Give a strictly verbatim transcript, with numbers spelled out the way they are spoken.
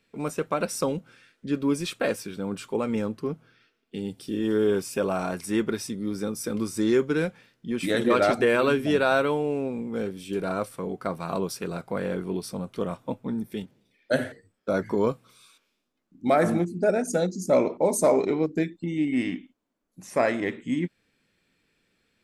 uma separação de duas espécies, né? Um descolamento em que, sei lá, a zebra seguiu sendo zebra e os e filhotes dela viraram é, girafa ou cavalo, sei lá qual é a evolução natural, enfim. É. Sacou? Mas muito interessante, Saulo. Ô, Saulo, eu vou ter que sair aqui